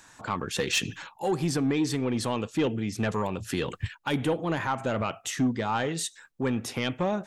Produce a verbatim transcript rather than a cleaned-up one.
conversation. Oh, he's amazing when he's on the field, but he's never on the field. I don't want to have that about two guys when Tampa